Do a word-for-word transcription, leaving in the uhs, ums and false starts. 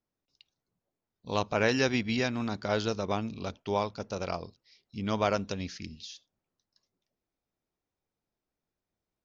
La parella vivia en una casa davant l'actual catedral i no varen tenir fills.